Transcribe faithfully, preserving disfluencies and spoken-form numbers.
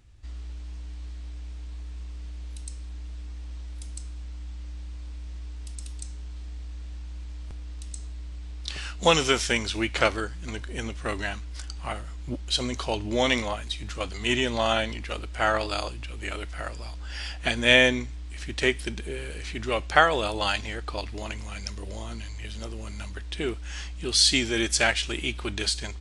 One of the things we cover in the in the program are something called warning lines. You draw the median line, you draw the parallel, you draw the other parallel, and then if you take the uh, if you draw a parallel line here called warning line number one, and here's another one number two, you'll see that it's actually equidistant